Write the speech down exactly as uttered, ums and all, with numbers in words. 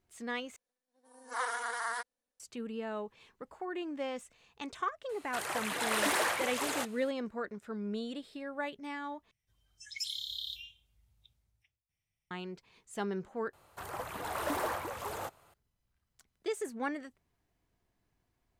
It's nice studio recording this and talking about something that I think is really important for me to hear right now. Find some important. This is one of the